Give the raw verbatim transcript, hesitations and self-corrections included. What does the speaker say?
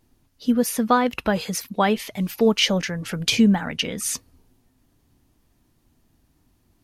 He was survived by his wife and four children from two marriages.